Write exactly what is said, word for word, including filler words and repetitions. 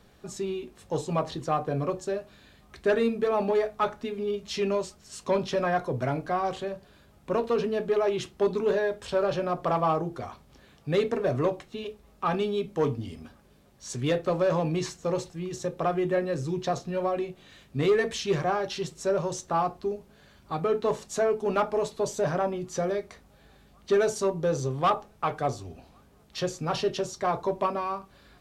V třicátém osmém roce, kterým byla moje aktivní činnost skončena jako brankáře, protože mě byla již podruhé přeražena pravá ruka. Nejprve v lokti a nyní pod ním. Světového mistrovství se pravidelně zúčastňovali nejlepší hráči z celého státu a byl to v celku naprosto sehraný celek, těleso bez vad a kazů. Čes, naše česká kopaná